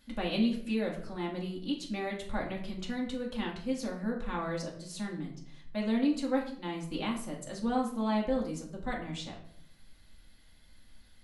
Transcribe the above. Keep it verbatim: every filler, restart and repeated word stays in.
By any fear of calamity, each marriage partner can turn to account his or her powers of discernment by learning to recognize the assets as well as the liabilities of the partnership.